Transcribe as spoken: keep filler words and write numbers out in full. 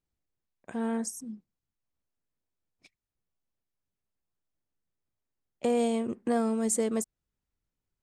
Ah, sim. É, não, mas é, mas